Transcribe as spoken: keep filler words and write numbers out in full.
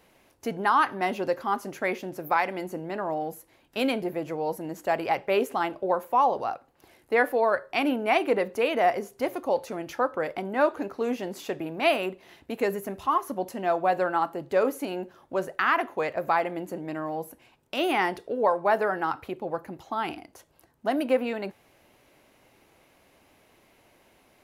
did not measure the concentrations of vitamins and minerals in individuals in the study at baseline or follow-up. Therefore, any negative data is difficult to interpret and no conclusions should be made because it's impossible to know whether or not the dosing was adequate of vitamins and minerals and or whether or not people were compliant. Let me give you an example.